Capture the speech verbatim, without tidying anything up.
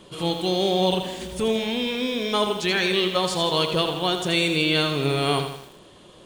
فطور ثم ارجع البصر كرتين